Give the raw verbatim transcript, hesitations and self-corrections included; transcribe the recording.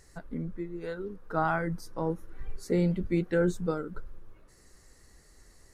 The Imperial Guards of Saint Petersburg.